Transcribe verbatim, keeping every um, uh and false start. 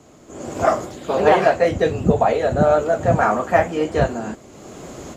Con thấy là cái chân của Bảy là nó, nó cái màu nó khác với ở trên là